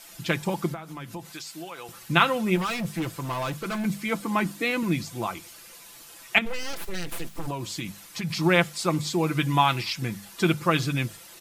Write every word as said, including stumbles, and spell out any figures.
which I talk about in my book, Disloyal, not only am I in fear for my life, but I'm in fear for my family's life. And we asked Nancy Pelosi to draft some sort of admonishment to the president